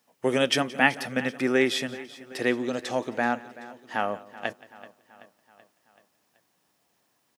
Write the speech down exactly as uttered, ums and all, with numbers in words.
We're going to jump back to manipulation. Today we're going to talk about how I've